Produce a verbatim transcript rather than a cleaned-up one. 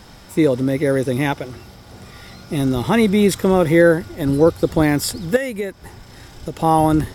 field to make everything happen. And the honeybees come out here and work the plants. They get the pollen